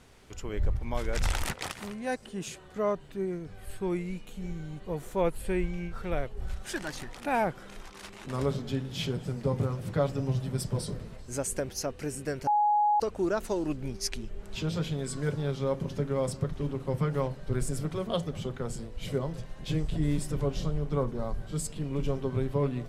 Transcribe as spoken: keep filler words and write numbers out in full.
człowieka pomagać. Jakieś proty, słoiki, owoce i chleb. Przyda się. Tak. Należy dzielić się tym dobrem w każdy możliwy sposób. Zastępca prezydenta Toku Rafał Rudnicki. Cieszę się niezmiernie, że oprócz tego aspektu duchowego, który jest niezwykle ważny przy okazji świąt, dzięki Stowarzyszeniu Droga, wszystkim ludziom dobrej woli